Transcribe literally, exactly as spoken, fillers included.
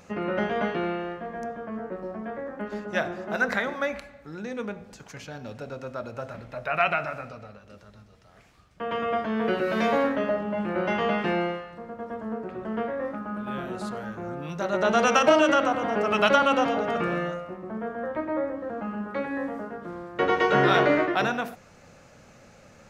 Yeah, and then can you make a little bit crescendo? Da da da da da da da da da da da da da da da da da. Yeah, sorry. Da da da da da da da da da da da da da da. And then the